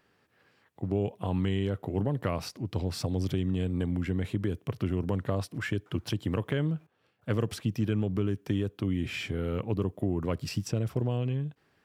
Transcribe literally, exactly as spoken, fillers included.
Kubo, a my jako Urbancast u toho samozřejmě nemůžeme chybět, protože Urbancast už je tu třetím rokem, Evropský týden mobility je tu již od roku dva tisíce neformálně